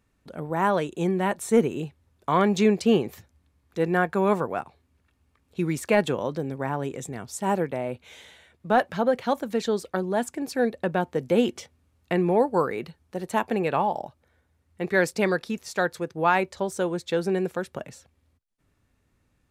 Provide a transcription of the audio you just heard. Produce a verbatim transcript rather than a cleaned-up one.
A rally in that city on Juneteenth did not go over well. He rescheduled, and the rally is now Saturday. But public health officials are less concerned about the date and more worried that it's happening at all. N P R's Tamara Keith starts with why Tulsa was chosen in the first place.